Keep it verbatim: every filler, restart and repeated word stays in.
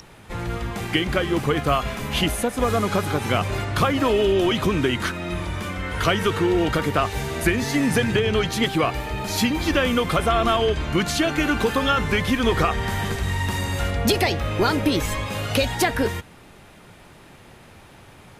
限界を超えた必殺技の数々がカイドウを追い込んでいく。海賊王をかけた全身全霊の一撃は新時代の風穴をぶち開けることができるのか。次回「ワンピース決着。